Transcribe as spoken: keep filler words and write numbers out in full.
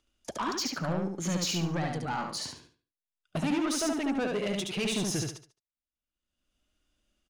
The article that you read about. I think it was something about the education system.